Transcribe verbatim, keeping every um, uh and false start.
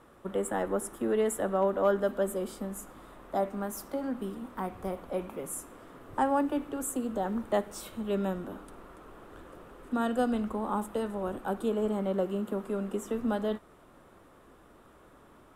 Notice I was curious about all the possessions that must still be at that address. I wanted to see them, touch, remember. Margam इनको after war अकेले रहने लगी क्योंकि उनकी सिर्फ mother